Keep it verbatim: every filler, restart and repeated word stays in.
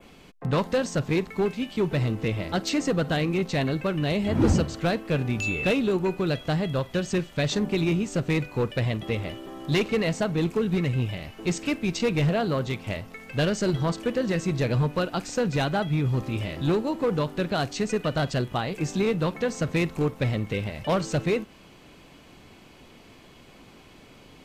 Doctor सफेद coat ही क्यों पहनते हैं, अच्छे से बताएंगे। चैनल पर नए हैं तो सब्सक्राइब कर दीजिए। कई लोगों को लगता है डॉक्टर सिर्फ फैशन के लिए ही सफेद कोट पहनते हैं, लेकिन ऐसा बिल्कुल भी नहीं है। इसके पीछे गहरा लॉजिक है। दरअसल हॉस्पिटल जैसी जगहों पर अक्सर ज्यादा भीड़ होती है। लोगों को डॉक्टर का अच्छे से पता चल पाए, इसलिए डॉक्टर सफेद कोट पहनते हैं। और सफेद